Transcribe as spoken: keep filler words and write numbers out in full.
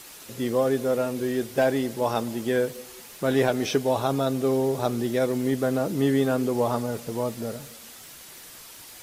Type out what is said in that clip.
دیواری دارند و یه دری با همدیگه، ولی همیشه با همند و همدیگه رو میبینند و با هم ارتباط دارند.